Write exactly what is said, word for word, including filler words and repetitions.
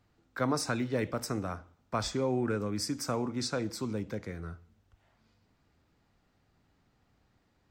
Kama-salila aipatzen da, pasio ur edo bizitza ur gisa itzul daitekeena.